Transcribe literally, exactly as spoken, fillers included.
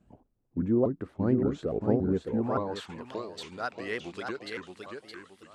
Would you like to find yourself only a few miles from the pole and not be able to get to?